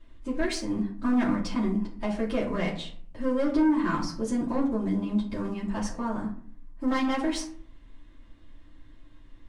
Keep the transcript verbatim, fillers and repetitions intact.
The person, owner or tenant, I forget which, who lived in the house was an old woman named Doña Pascuala, whom I never